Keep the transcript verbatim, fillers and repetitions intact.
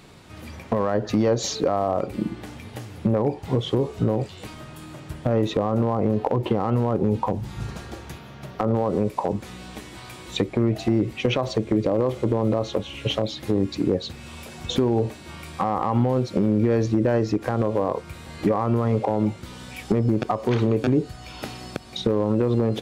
All right, yes, uh no, also no. That is your annual income. Okay, annual income, annual income, security, social security. I'll just put on that social security. Yes. So uh, a month in U S D, that is the kind of uh, your annual income, maybe approximately. So I'm just going to